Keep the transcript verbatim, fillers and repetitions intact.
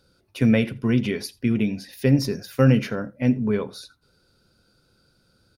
to make bridges, buildings, fences, furniture, and wheels.